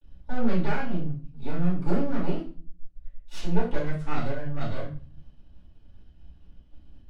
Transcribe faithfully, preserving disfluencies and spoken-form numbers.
"Oh, my darling, you're not going away?" She looked at her father and mother.